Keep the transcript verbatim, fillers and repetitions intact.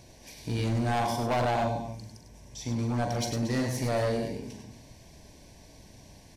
y en una jugada sin ninguna trascendencia y